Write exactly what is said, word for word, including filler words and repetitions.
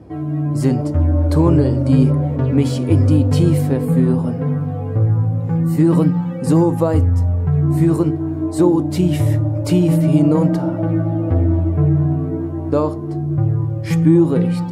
sind Tunnel, die mich in die Tiefe führen. Führen so weit, führen so tief, tief hinunter. Dort spüre ich